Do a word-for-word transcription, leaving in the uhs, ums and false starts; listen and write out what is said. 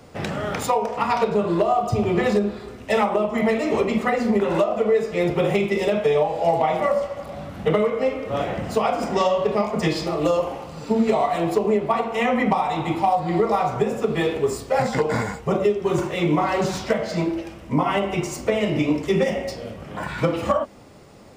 So I happen to love Team Division, and I love prepaid legal. It'd be crazy for me to love the Redskins but hate the N F L or vice versa. Everybody with me? Right. So I just love the competition. I love who we are, and so we invite everybody because we realized this event was special, but it was a mind-stretching, mind-expanding event. The purpose